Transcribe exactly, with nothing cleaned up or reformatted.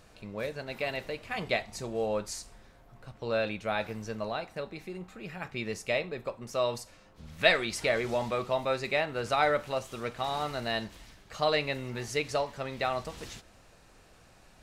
with. And again, if they can get towards a couple early dragons and the like, they'll be feeling pretty happy this game. They've got themselves very scary wombo combos again. The Zyra plus the Rakan, and then Culling and the Zigzalt coming down on top, which